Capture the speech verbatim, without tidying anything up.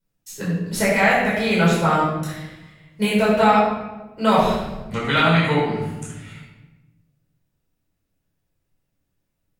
sekä että kiinnostaa. Niin tota, no. No kyllähän niinku...